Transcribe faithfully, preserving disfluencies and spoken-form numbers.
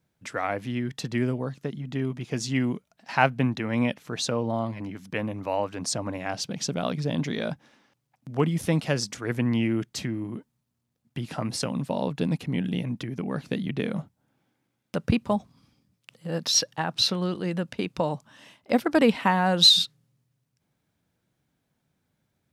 drive you to do the work that you do? Because you have been doing it for so long and you've been involved in so many aspects of Alexandria. What do you think has driven you to become so involved in the community and do the work that you do? The people. It's absolutely the people. Everybody has